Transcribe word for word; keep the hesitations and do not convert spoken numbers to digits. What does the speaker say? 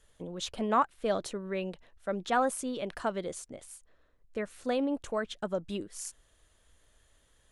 which cannot fail to wring from jealousy and covetousness, their flaming torch of abuse.